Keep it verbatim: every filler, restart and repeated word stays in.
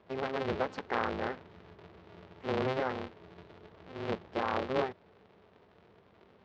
นี่มันมันหยุดราชการนะรู้หรือยังหยุดยาวด้วย